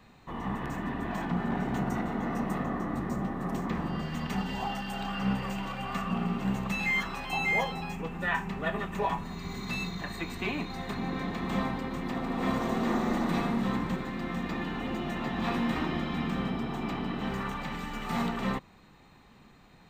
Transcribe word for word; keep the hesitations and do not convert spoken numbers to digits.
Whoa, look at that. eleven and twelve. That's sixteen.